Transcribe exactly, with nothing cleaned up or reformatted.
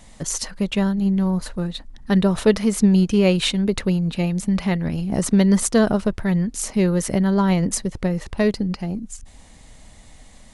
took a journey northward and offered his mediation between James and Henry as minister of a prince who was in alliance with both potentates.